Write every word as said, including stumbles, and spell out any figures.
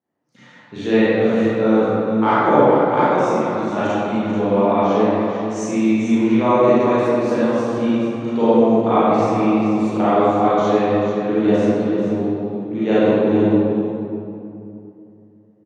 Že v v ako a ako si na tú značku vybudoval a že si využíval tie tvoje skúsenosti k tomu, aby si to spravil fakt, že ľudia si to budú ľudia to budú